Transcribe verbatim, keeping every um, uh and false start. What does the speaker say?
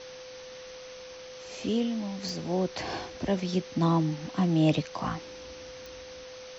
фильм взвод про вьетнам америка